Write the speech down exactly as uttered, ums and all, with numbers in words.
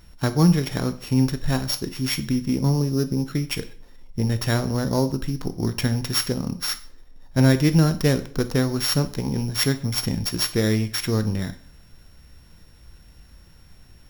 I wondered how it came to pass that he should be the only living creature in a town where all the people were turned to stones, and I did not doubt but there was something in the circumstances very extraordinary.